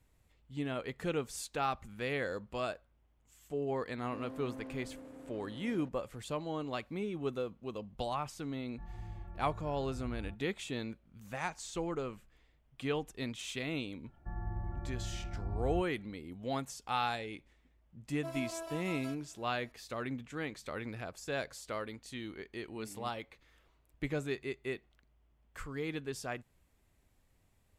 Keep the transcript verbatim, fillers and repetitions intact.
you know, it could have stopped there, but for, and I don't know if it was the case for you, but for someone like me with a with a blossoming alcoholism and addiction, that sort of guilt and shame destroyed me once I did these things, like starting to drink, starting to have sex, starting to, it, it was mm-hmm. like, because it, it, it created this idea